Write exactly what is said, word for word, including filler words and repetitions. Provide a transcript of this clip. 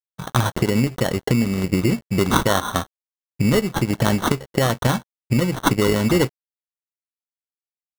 aha kilomita ikumi n'ibiri buri saaha. Nebiti bitandise kutaata nebiti byeyongere